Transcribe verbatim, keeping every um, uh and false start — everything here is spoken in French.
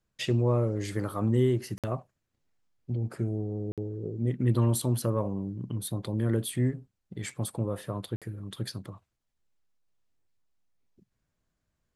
chez moi, euh, je vais le ramener, et cetera. Donc, euh, mais, mais dans l'ensemble, ça va, on, on s'entend bien là-dessus et je pense qu'on va faire un truc, un truc sympa.